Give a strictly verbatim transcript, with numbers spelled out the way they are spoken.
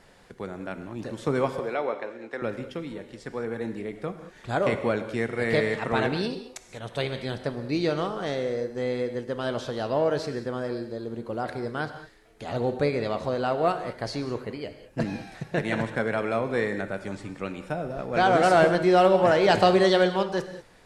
se puedan dar, ¿no? Incluso debajo del agua, que antes lo has dicho, y aquí se puede ver en directo, claro, que cualquier eh, que, para mí, que no estoy metido en este mundillo, ¿no? Eh, de, del tema de los selladores y del tema del, del bricolaje y demás, que algo pegue debajo del agua es casi brujería. Teníamos que haber hablado de natación sincronizada o algo. Claro, claro, haber metido algo por ahí. Ha estado Mireia Belmonte